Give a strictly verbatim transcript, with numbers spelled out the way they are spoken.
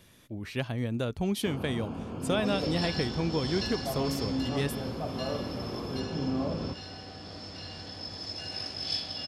五十韩元的通讯费用。此外呢，您还可以通过 YouTube 搜索 T B S。